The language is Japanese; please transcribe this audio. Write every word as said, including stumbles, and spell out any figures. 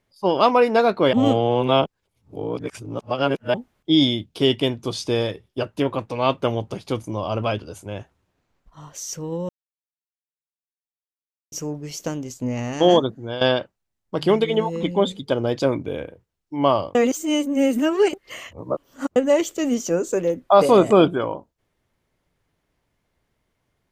そう、あんまり長くはやもうな、そうですな、バカでいい経験としてやってよかったなって思った一つのアルバイトですね。あ、そう、遭遇したんですね。そうですね。まあ基本的に僕結婚式行ったら泣いちゃうんで、ま嬉しいですね。寒い。あ、まあんな人でしょ、それっあ、そうです、て。そうですよ。